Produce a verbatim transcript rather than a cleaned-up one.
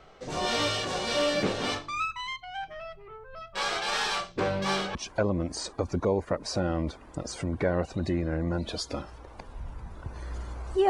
Elements of the Goldfrapp sound. That's from Gareth Medina in Manchester.